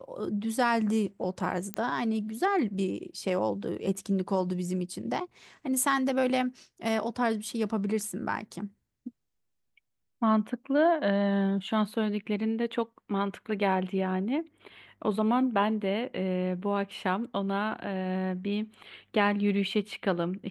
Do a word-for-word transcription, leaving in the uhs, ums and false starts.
o- düzeldi o tarzda. Hani güzel bir şey oldu, etkinlik oldu bizim için de. Hani sen de böyle e, o tarz bir şey yapabilirsin belki. Mantıklı. Eee, şu an söylediklerinde çok mantıklı geldi yani. O zaman ben de eee, bu akşam ona eee, bir gel yürüyüşe çıkalım,